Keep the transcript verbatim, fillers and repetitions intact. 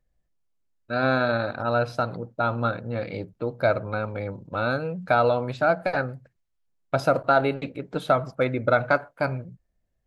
Nah, alasan utamanya itu karena memang kalau misalkan peserta didik itu sampai diberangkatkan